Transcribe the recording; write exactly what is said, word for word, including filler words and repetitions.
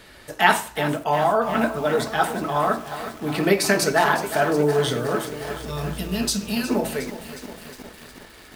F and R on it, the letters F and R. We can make sense of that, Federal Reserve. Um, and then some animal figures.